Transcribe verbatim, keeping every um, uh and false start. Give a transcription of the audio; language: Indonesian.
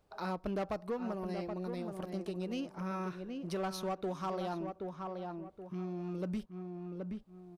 Uh, pendapat gue uh, mengenai mengenai overthinking ini uh, jelas suatu hal yang suatu hal yang hmm, lebih hmm, lebih